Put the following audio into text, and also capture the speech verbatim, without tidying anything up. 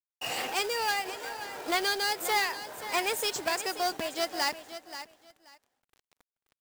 Anyone nanonood sa N S H Basketball Page at Live